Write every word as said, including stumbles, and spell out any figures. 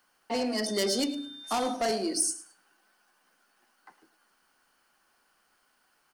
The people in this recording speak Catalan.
Diari més llegit: El País.